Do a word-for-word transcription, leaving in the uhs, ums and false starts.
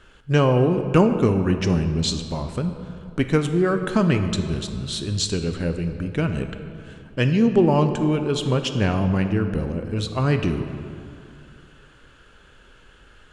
No, don't go, rejoined Missus Boffin, because we are coming to business instead of having begun it, and you belong to it as much now, my dear Bella, as I do.